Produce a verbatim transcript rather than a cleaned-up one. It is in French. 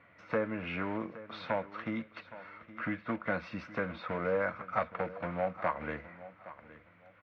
système géocentrique plutôt qu'un système solaire à proprement parler.